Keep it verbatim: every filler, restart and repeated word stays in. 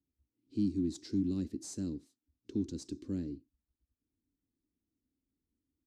He who is true life itself taught us to pray.